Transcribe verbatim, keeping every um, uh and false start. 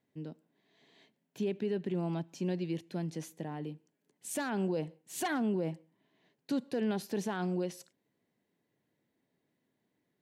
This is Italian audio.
Tiepido primo mattino di virtù ancestrali. Sangue! Sangue! Tutto il nostro sangue